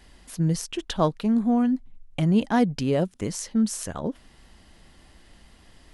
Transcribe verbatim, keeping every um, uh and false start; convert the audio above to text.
Has Mister Tulkinghorn any idea of this himself?